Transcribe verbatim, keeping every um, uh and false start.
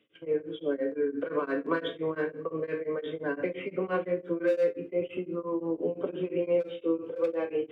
não é, de trabalho, mais de um ano, como devem imaginar. Tem sido uma aventura e tem sido um prazer imenso trabalhar nisso.